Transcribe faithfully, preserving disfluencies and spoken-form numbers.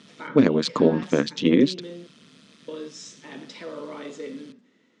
Where was corn first used? Was um, terrorising